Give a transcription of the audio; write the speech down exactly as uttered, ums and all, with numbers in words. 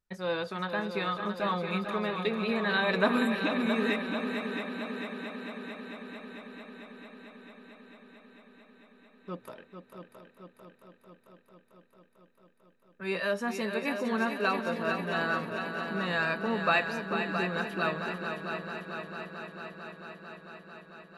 Eso debe ser una canción, o sea, un instrumento indígena, la verdad, porque ni Total, total, total, total, total, total, total. Oye, o sea, siento que es como una flauta, ¿sabes? Me da, me da como vibes, vibes de una flauta.